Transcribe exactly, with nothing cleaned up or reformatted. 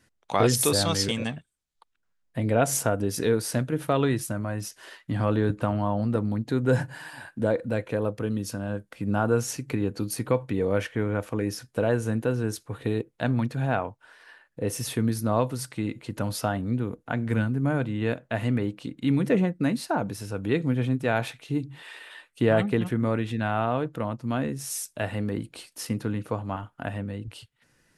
Quase Pois todos é, são amigo. assim, né? É engraçado isso. Eu sempre falo isso, né? Mas em Hollywood tá uma onda muito da, da, daquela premissa, né? Que nada se cria, tudo se copia. Eu acho que eu já falei isso trezentas vezes, porque é muito real. Esses filmes novos que que estão saindo, a grande maioria é remake. E muita gente nem sabe. Você sabia que muita gente acha que, que é aquele Uhum. filme original e pronto, mas é remake. Sinto lhe informar, é remake.